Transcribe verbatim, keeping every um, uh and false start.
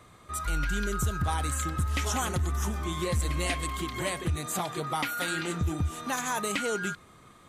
and demons in bodysuits, trying to recruit me as an advocate, rapping and talking about fame and loot. Now how the hell do you